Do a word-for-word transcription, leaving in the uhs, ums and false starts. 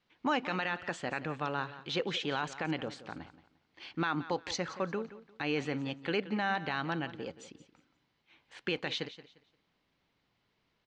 Moje kamarádka se radovala, že už jí láska nedostane. Mám po přechodu a je ze mě klidná dáma nad věcí. V pětašedesát